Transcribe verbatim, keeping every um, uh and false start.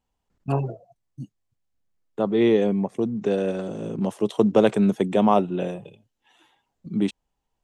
آه. طب ايه المفروض المفروض خد بالك ان في الجامعة ال-